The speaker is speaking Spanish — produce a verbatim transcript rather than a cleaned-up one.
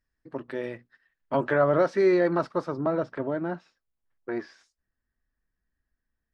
porque aunque la verdad sí hay más cosas malas que buenas, pues